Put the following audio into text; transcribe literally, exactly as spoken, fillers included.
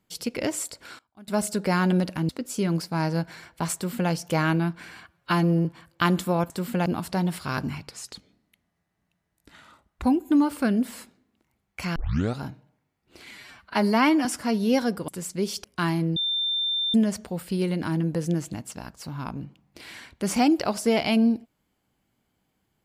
wichtig ist und was du gerne mit an, beziehungsweise was du vielleicht gerne an Antworten du vielleicht auf deine Fragen hättest. Punkt Nummer fünf, Karriere. Allein aus Karrieregründen ist es wichtig, ein Business-Profil in einem Business-Netzwerk zu haben. Das hängt auch sehr eng